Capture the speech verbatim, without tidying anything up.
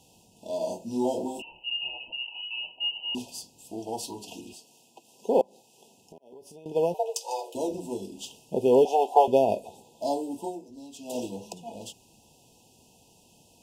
uh, New Orleans for all sorts of things. Cool. All right, what's the name of the record? Uh, Garden of Rage. Okay, where did you record that? Uh, we recorded it in Mansion Audio.